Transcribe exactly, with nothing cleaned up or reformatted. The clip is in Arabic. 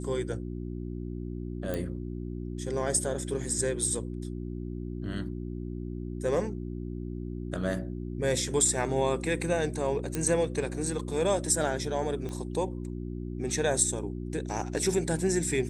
سكاي ده، ايوه. عشان لو عايز تعرف تروح ازاي بالظبط. امم. تمام. تمام. ماشي، بص يا عم، هو كده كده انت هتنزل زي ما قلت لك، تنزل القاهره، هتسال على شارع عمر بن الخطاب من شارع الثروه. ت- ع- شوف انت هتنزل فين،